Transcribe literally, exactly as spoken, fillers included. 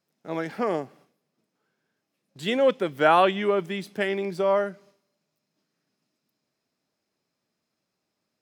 I'm like, huh. Do you know what the value of these paintings are?